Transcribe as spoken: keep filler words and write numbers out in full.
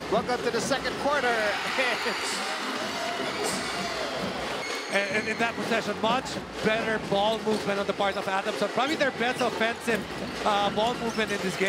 Welcome to the second quarter. and, and in that possession, much better ball movement on the part of Adamson. Probably their best offensive uh, ball movement in this game.